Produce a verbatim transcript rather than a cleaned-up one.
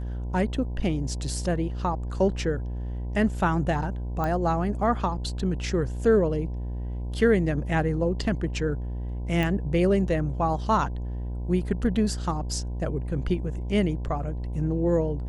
I took pains to study hop culture and found that by allowing our hops to mature thoroughly, curing them at a low temperature, and baling them while hot, we could produce hops that would compete with any product in the world.